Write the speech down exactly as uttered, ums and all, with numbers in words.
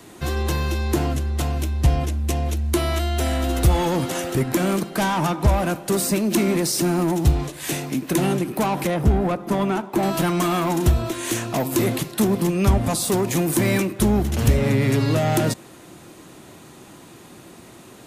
Tô pegando carro agora, tô sem direção. Entrando em qualquer rua, tô na contramão. Ao ver que tudo não passou de um vento pelas...